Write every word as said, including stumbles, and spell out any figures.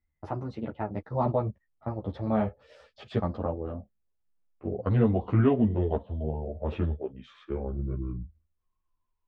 삼 분씩 이렇게 하는데 그거 한번 하는 것도 정말 쉽지가 않더라고요. 또 아니면 뭐 근력 운동 같은 거 하시는 건 있으세요? 아니면은